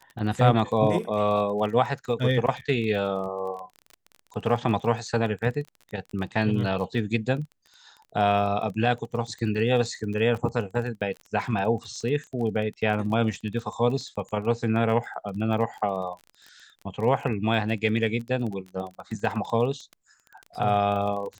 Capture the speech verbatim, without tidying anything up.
انا فاهمك. اه فاهمني؟ آه، والواحد ك- كنت ايوه. رحت آه، كنت رحت مطروح السنه اللي فاتت، كانت مكان مهم. لطيف جدا. آه قبلها كنت رحت اسكندريه، بس اسكندريه الفتره اللي فاتت بقت زحمه قوي في الصيف، وبقت يعني المايه مش نضيفه خالص، فقررت ان انا اروح ان انا اروح آه مطروح. المايه هناك جميله جدا ومفيش زحمه خالص. صح. آه